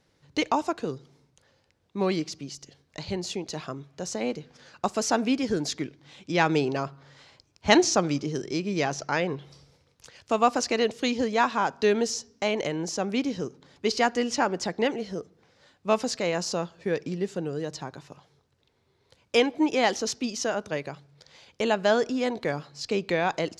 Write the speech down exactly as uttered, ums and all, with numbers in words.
Det er offerkød. Må I ikke spise det, af hensyn til ham, der sagde det. Og for samvittighedens skyld. Jeg mener, hans samvittighed, ikke jeres egen. For hvorfor skal den frihed, jeg har, dømmes af en anden samvittighed? Hvis jeg deltager med taknemmelighed, hvorfor skal jeg så høre ilde for noget, jeg takker for? Enten I altså spiser og drikker, eller hvad I end gør, skal I gøre alt